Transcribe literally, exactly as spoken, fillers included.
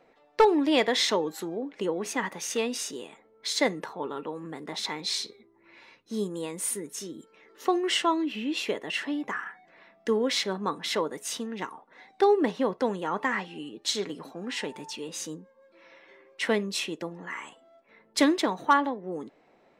冻裂的手足流下的鲜血渗透了龙门的山石，一年四季，风霜雨雪的吹打，毒蛇猛兽的侵扰，都没有动摇大禹治理洪水的决心。春去冬来，整整花了五年，